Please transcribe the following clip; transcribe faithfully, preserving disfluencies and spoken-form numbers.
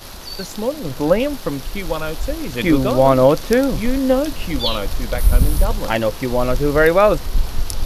this morning with Liam from Q one oh two. He's a Q one oh two? You know Q one oh two back home in Dublin. I know Q one oh two very well.